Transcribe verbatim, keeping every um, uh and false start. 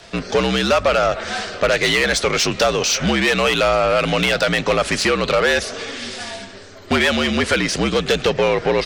Con humildad para, para que lleguen estos resultados. Muy bien hoy la armonía también con la afición otra vez. Muy bien, muy, muy feliz, muy contento por, por los